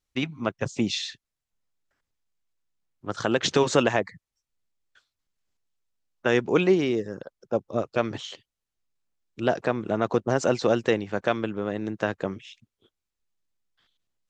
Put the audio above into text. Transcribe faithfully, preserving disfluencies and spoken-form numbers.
دي ما تكفيش، ما تخلكش توصل لحاجة. طيب قول لي. طب آه كمل. لا كمل، انا كنت هسأل سؤال تاني فكمل بما ان انت هكمل.